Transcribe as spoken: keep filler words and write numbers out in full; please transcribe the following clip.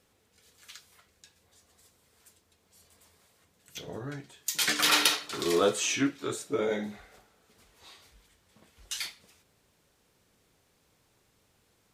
All right, let's shoot this thing.